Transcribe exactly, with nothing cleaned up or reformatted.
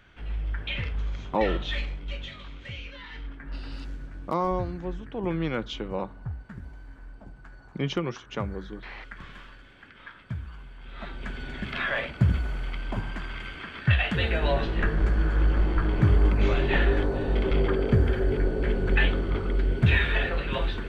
Oh. Am văzut o lumină ceva. Nici eu nu știu ce am văzut. I think I lost it. But I definitely lost it.